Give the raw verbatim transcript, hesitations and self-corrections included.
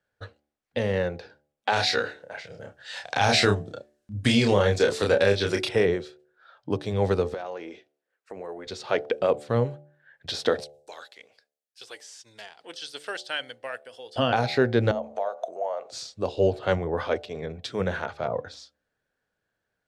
and Asher, Asher's name, Asher beelines it for the edge of the cave, looking over the valley from where we just hiked up from, and just starts barking. Just like snap, which is the first time it barked the whole time. Asher did not bark once the whole time we were hiking in two and a half hours.